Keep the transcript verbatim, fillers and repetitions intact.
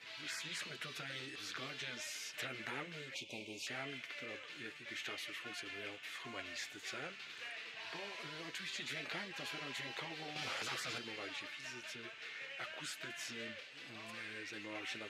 Istnieliśmy tutaj w zgodzie z trendami czy tendencjami, które od jakiegoś czasu już funkcjonują w humanistyce, bo y, oczywiście dźwiękami, tą sferą dźwiękową zawsze zajmowali się fizycy, akustycy, y, zajmowali się